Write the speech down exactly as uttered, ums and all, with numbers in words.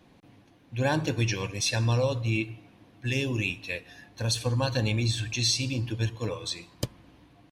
Durante quei giorni si ammalò di pleurite, trasformata nei mesi successivi in tubercolosi.